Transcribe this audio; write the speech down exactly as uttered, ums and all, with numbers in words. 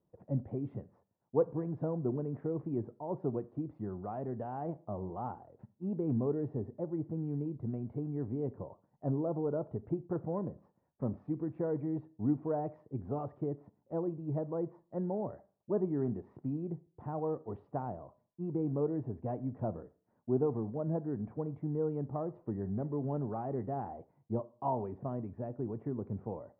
And patience. What brings home the winning trophy is also what keeps your ride or die alive. eBay Motors has everything you need to maintain your vehicle and level it up to peak performance. From superchargers, roof racks, exhaust kits, L E D headlights, and more. Whether you're into speed, power, or style, eBay Motors has got you covered. With over one hundred twenty-two million parts for your number one ride or die, you'll always find exactly what you're looking for.